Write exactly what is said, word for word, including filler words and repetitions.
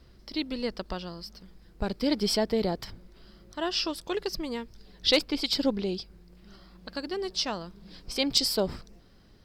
Три билета, пожалуйста. Партер, десятый ряд. Хорошо, сколько с меня? Шесть тысяч рублей. А когда начало? В семь часов.